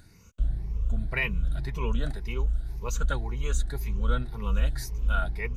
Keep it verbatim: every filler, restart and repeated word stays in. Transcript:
Comprèn, a títol orientatiu, les categories que figuren en l'annex a aquest